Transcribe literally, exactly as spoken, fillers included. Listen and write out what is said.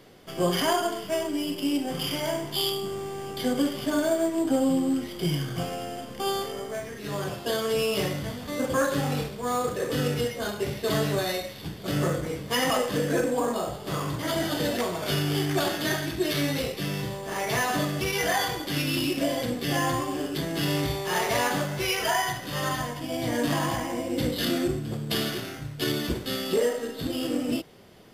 We'll have a friendly game of catch till the sun goes down. Record deal on Sony, and the first one we wrote that really did something. So anyway, appropriate. And it's a good warm-up song. And it's a good warm-up. So just between you and me. I got a feeling deep inside. I got a feeling I can't hide. It's you. Just between me.